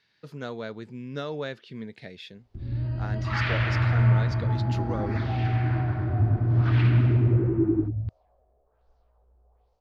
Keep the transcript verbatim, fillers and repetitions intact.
of nowhere with no way of communication, and he's got his camera, he's got his drone.